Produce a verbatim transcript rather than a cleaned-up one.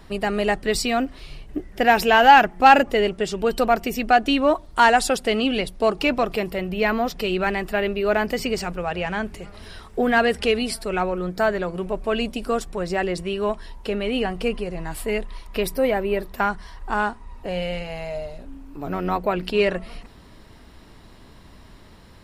Permítanme la expresión, trasladar parte del presupuesto participativo a las sostenibles. ¿Por qué? Porque entendíamos que iban a entrar en vigor antes y que se aprobarían antes. Una vez que he visto la voluntad de los grupos políticos, pues ya les digo que me digan qué quieren hacer, que estoy abierta a, eh, bueno, no a cualquier